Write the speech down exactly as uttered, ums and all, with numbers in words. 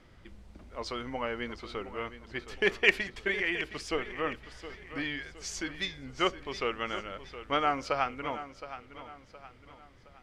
Alltså hur många är vi inne på servern? Vi, vi tre är inne på servern. Det är ju svindött på servern nu. Men än så händer något.